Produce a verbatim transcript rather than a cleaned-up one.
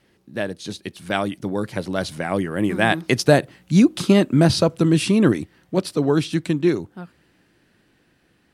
that it's just it's value. The work has less value or any of mm-hmm. that. It's that you can't mess up the machinery. What's the worst you can do? Oh.